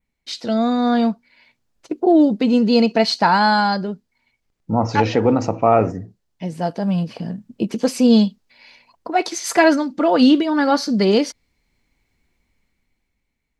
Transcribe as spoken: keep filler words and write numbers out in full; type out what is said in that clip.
estranho, tipo, pedindo dinheiro emprestado. Nossa, já chegou nessa fase? Exatamente, cara. E tipo assim, como é que esses caras não proíbem um negócio desse?